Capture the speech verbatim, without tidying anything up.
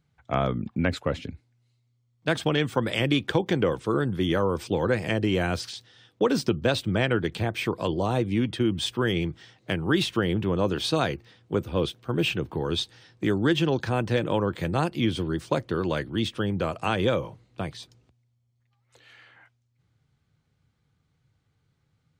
Um, next question. Next one in from Andy Kokendorfer in Viera, Florida. Andy asks, what is the best manner to capture a live YouTube stream and restream to another site, with host permission, of course? The original content owner cannot use a reflector like restream dot i o. Thanks.